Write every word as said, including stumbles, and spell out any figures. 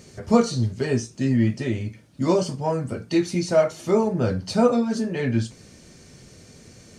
In purchasing this D V D, you are supporting the Dipsy South film and television industry.